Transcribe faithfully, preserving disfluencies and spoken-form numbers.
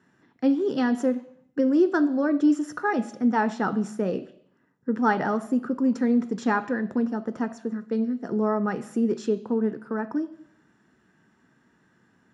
And he answered, "Believe on the Lord Jesus Christ, and thou shalt be saved," replied Elsie, quickly turning to the chapter and pointing out the text with her finger that Laura might see that she had quoted it correctly.